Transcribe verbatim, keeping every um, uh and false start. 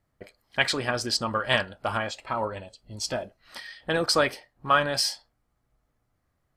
actually has this number n, the highest power in it, instead. And it looks like minus